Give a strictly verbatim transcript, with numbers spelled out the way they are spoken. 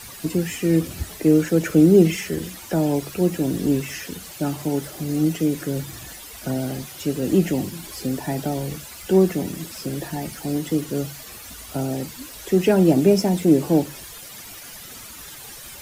就是比如说纯意识到多种意识，然后从这个呃这个一种形态到多种形态，从这个呃就这样演变下去以后，